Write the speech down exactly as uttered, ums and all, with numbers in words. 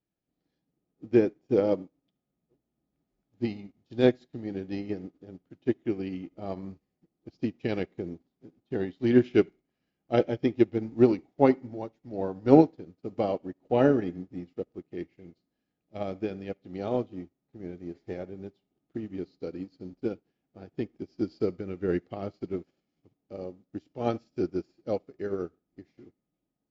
that um, the genetics community, and, and particularly um, Steve Chanock and Terry's leadership, I, I think have been really quite much more militant about requiring these replications uh, than the epidemiology community has had in its previous studies. And uh, I think this has uh, been a very positive uh, response to this alpha error issue.